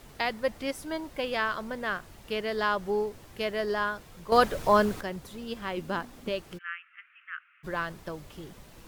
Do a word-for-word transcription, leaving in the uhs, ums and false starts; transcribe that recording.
Advertisement ꯀꯌꯥ ꯑꯃꯅ ꯀꯦꯔꯥꯂꯥꯕꯨ Kerala God ꯑꯣꯟ country ꯍꯥꯏꯕ ꯇꯦꯒꯂꯥꯏꯟ ꯑꯁꯤꯅ ꯕ꯭ꯔꯥꯟꯗ ꯇꯧꯈꯤ꯫